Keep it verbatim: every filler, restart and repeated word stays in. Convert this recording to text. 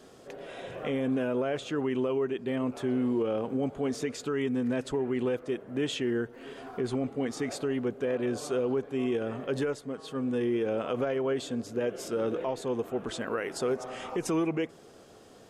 And uh, last year we lowered it down to uh, one point six three, and then that's where we left it this year is one point six three, but that is uh, with the uh, adjustments from the uh, evaluations, that's uh, also the four percent rate. So it's it's a little bit